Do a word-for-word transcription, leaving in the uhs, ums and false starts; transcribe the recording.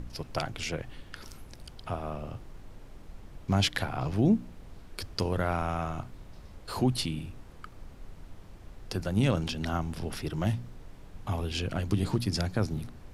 to tak, že uh, máš kávu, ktorá chutí teda nie len, že nám vo firme, ale že aj bude chutiť zákazník.